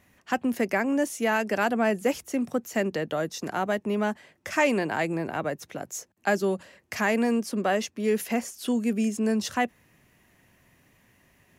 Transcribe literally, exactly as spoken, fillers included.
hatten vergangenes Jahr gerade mal sechzehn Prozent der deutschen Arbeitnehmer keinen eigenen Arbeitsplatz. Also keinen zum Beispiel fest zugewiesenen Schreibtisch.